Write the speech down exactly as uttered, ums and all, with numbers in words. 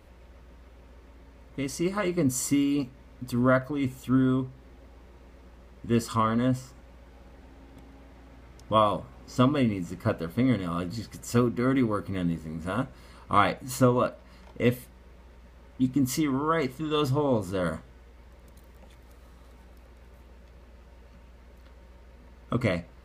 Okay, see how you can see directly through this harness? Wow, somebody needs to cut their fingernail. I just get so dirty working on these things, huh? Alright, so look, if you can see right through those holes there. Okay,